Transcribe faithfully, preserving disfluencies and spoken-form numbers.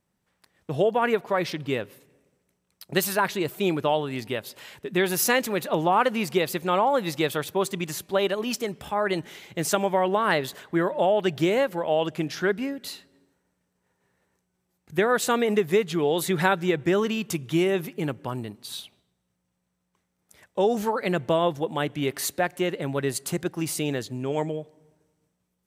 The whole body of Christ should give. This is actually a theme with all of these gifts. There's a sense in which a lot of these gifts, if not all of these gifts, are supposed to be displayed, at least in part, in, in some of our lives. We are all to give. We're all to contribute. There are some individuals who have the ability to give in abundance, over and above what might be expected and what is typically seen as normal